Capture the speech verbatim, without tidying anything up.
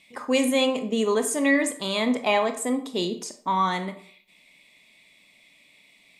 quizzing the listeners and Alex and Kate on